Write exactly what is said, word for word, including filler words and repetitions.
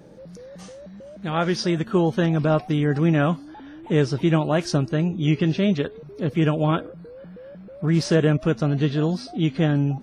Now, obviously, the cool thing about the Arduino is if you don't like something, you can change it. If you don't want reset inputs on the digitals, you can